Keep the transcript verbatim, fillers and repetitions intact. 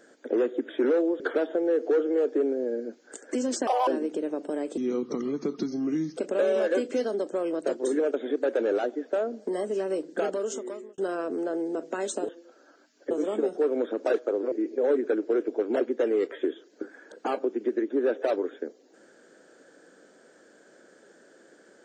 Για χυψηλόγους εκφράσανε κόσμια την... Τι είναι σαν δηλαδή κύριε Βαποράκη? Η οταλέτα του Δημρή. Και πρόβλημα, ε, τι, ποιο ήταν το πρόβλημα? Τα προβλήματα σας είπα ήταν ελάχιστα. Ναι, δηλαδή Κάτι... δεν μπορούσε ο κόσμος να, να, να πάει στο αεροδρόμιο. Ο κόσμος θα πάει στο αεροδρόμιο. Όλη η ταλαιπωρία του Κοσμάκη ήταν η εξής. Από την κεντρική διασταύρωση